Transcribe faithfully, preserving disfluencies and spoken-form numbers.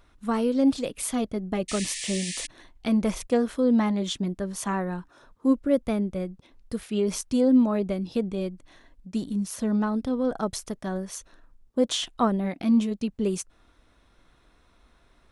Violently excited by constraints and the skillful management of Sarah, who pretended to fear still more than he did the insurmountable obstacles which honor and duty placed.